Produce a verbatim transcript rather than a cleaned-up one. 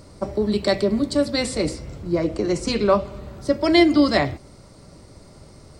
pública que muchas veces, y hay que decirlo, se pone en duda